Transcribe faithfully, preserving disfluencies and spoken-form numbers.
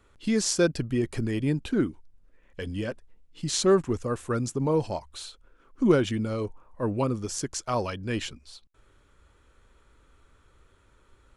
He is said to be a Canadian too, and yet he served with our friends the Mohawks, who, as you know, are one of the six allied nations.